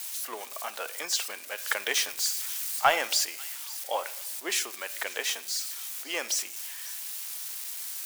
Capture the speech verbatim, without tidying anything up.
flown under Instrument Met Conditions I M C or Visual Met Conditions V M C.